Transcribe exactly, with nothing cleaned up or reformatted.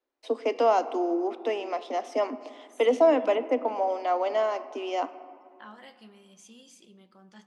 sujeto a tu gusto e imaginación. Pero eso me parece como una buena actividad. Ahora que me decís y me contás